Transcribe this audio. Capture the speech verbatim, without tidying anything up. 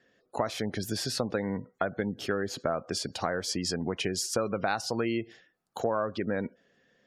question, because this is something I've been curious about this entire season, which is, so the Vasily core argument